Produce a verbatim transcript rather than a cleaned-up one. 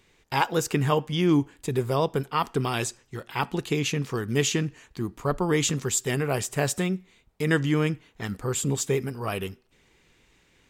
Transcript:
Atlas can help you to develop and optimize your application for admission through preparation for standardized testing, interviewing, and personal statement writing.